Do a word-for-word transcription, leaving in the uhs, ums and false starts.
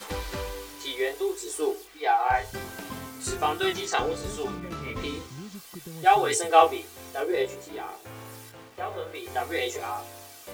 体圆度指数 B R I， 脂肪堆积产物指数 A P， 腰围身高比 W H T R， 腰臀比 W H R。